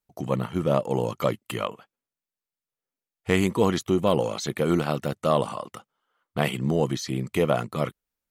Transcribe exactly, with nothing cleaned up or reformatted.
kuvana hyvää oloa kaikkialle. Heihin kohdistui valoa sekä ylhäältä että alhaalta, näihin muovisiin kevään karkkiin.